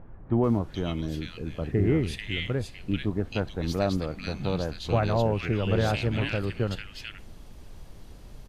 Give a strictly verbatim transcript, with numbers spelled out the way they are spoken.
Tuvo emoción el, el partido. Sí, sí, hombre. Y tú que estás temblando a estas horas. Bueno, sí, hombre, hace mucha ilusión.